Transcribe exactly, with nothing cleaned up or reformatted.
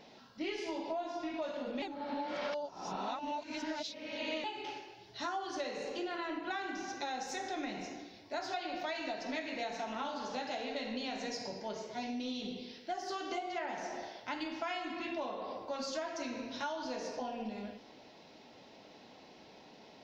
This will cause people to make houses in an unplanned uh, settlement. That's why you find that maybe there are some houses that are even near Zesco Post. I mean, that's so dangerous. And you find people constructing houses on uh,